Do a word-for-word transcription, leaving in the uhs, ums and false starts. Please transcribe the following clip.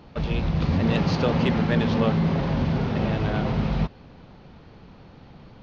and yet still keep a vintage look.